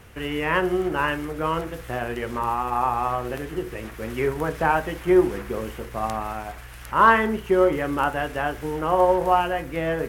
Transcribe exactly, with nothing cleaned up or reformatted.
And I'm going to tell you, Ma, little did you think when you went out that you would go so far. I'm sure your mother doesn't know what a gift